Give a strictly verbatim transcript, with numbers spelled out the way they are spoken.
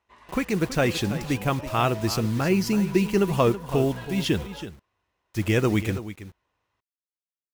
Quick invitation to become part of this amazing beacon of hope called Vision. Together we can